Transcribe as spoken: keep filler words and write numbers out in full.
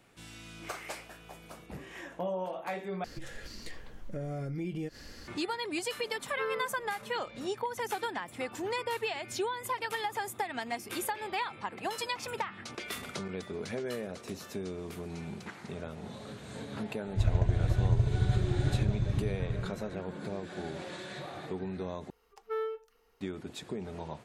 어, I do my 어, medium. 이번에 뮤직비디오 촬영에 나선 나튜. 이곳에서도 나튜의 국내 데뷔에 지원 사격을 나선 스타를 만날 수 있었는데요. 바로 용준혁 씨입니다. 아무래도 해외 아티스트분이랑 함께하는 작업이라서 재밌게 가사 작업도 하고 녹음도 하고 비디오도 찍고 있는 것 같고